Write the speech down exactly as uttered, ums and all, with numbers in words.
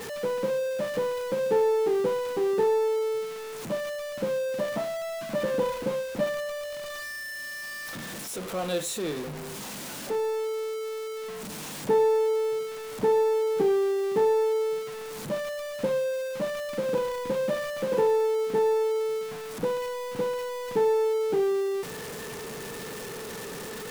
Soprano two.